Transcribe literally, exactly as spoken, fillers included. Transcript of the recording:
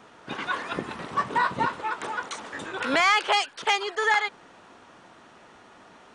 Man, can, can you do that again?